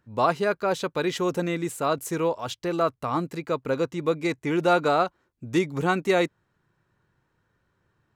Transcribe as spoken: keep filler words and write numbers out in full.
ಬಾಹ್ಯಾಕಾಶ ಪರಿಶೋಧನೆಲಿ ಸಾಧ್ಸಿರೋ ಅಷ್ಟೆಲ್ಲ ತಾಂತ್ರಿಕ ಪ್ರಗತಿ ಬಗ್ಗೆ ತಿಳ್ದಾಗ ದಿಗ್ಭ್ರಾಂತಿ ಆಯ್ತು.